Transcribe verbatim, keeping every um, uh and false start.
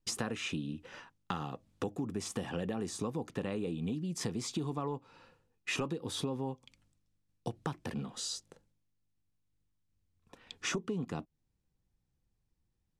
starší a pokud byste hledali slovo, které jej nejvíce vystihovalo, šlo by o slovo opatrnost. Šupinka